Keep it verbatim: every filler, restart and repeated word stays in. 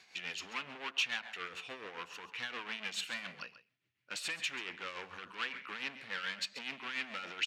It is one more chapter of horror for Katerina's family. A century ago, her great-grandparents and grandmother